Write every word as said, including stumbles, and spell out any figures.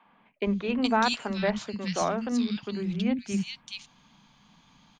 In Gegenwart von wässrigen Säuren hydrolysiert die